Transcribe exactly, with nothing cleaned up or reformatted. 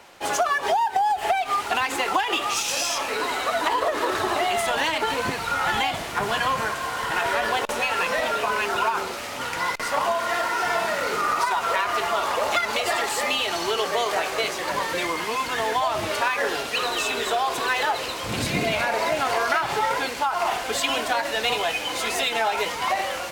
Try one more thing. And I said, Wendy, shh. And so then, and then I went over and I had Wendy's hand and I hid behind a rock. I saw Captain Hook and Mister Smee in a little boat like this. And they were moving along with Tiger Lily. She was all tied up. And she, they had a thing over her mouth that she couldn't talk. But she wouldn't talk to them anyway. She was sitting there like this.